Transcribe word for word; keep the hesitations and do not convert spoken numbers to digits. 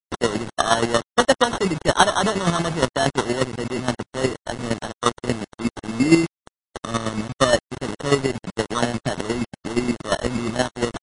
I, uh, but that's not true. I, I don't know how much of a factor it was that they didn't have to play again at first in the season. Um, but because of COVID, the Lions had to leave, leave uh, Indianapolis.